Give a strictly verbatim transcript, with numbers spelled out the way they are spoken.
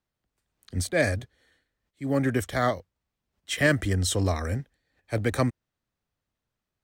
Instead, he wondered if Tau, champion Solaran, had become